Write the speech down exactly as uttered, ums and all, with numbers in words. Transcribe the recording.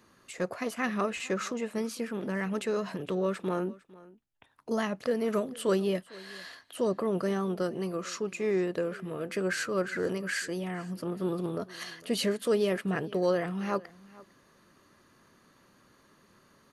学会计还要学数据分析什么的，然后就有很多什么 lab 的那种作业，做各种各样的那个数据的什么这个设置那个实验，然后怎么怎么怎么的，就其实作业是蛮多的，然后还要